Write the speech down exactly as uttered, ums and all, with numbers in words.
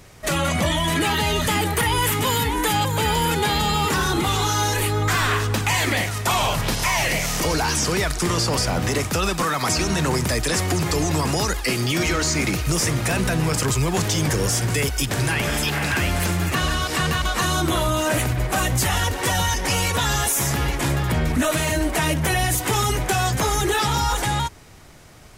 noventa y tres punto uno Amor A M O R. Hola, soy Arturo Sosa, director de programación de noventa y tres punto uno Amor en New York City. Nos encantan nuestros nuevos jingles de Ignite. Ignite. Amor, bachata y más. noventa y tres punto uno